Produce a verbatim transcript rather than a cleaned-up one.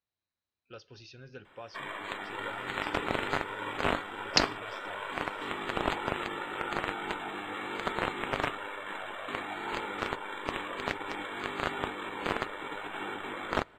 las posiciones del paso se llaman